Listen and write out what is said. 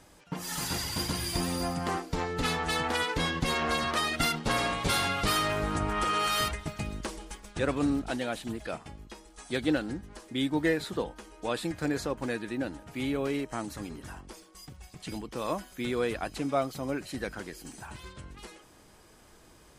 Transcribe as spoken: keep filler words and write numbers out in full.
여러분 안녕하십니까? 여기는 미국의 수도 워싱턴에서 보내드리는 브이오에이 방송입니다. 지금부터 브이오에이 아침 방송을 시작하겠습니다.